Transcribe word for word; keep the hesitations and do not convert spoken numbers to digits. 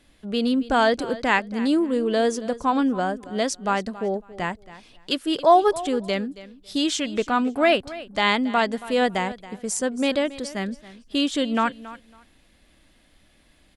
been impelled to attack the new rulers of the Commonwealth less by the hope that if he overthrew them, he should become great, than by the fear that if he submitted to them, he should not